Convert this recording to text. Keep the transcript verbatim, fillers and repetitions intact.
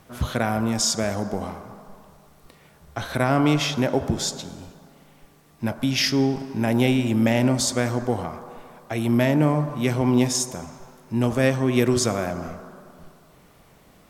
v chrámě svého Boha. A chrám již neopustí. Napíšu na něj jméno svého Boha a jméno jeho města, Nového Jeruzaléma.